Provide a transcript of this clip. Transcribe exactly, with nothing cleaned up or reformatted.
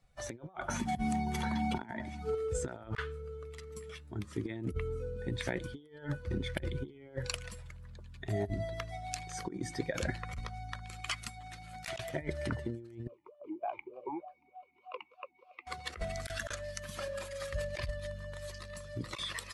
single box. Alright, so once again, pinch right here, pinch right here, and squeeze together. Okay, continuing back to the box.